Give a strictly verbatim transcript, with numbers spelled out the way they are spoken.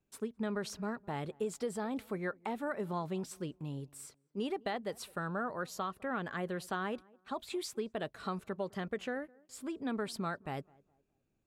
Sleep Number Smart Bed is designed for your ever-evolving sleep needs. Need a bed that's firmer or softer on either side? Helps you sleep at a comfortable temperature? Sleep Number Smart Bed